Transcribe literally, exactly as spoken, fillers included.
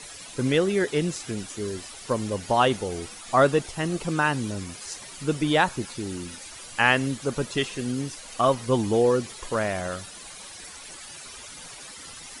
Familiar instances from the Bible are the Ten Commandments, the Beatitudes, and the petitions of the Lord's Prayer.